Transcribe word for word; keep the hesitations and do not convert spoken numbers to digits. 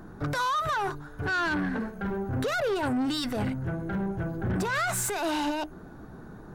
¡Todo! Ah, ¿qué haría un líder? ¡Ya sé!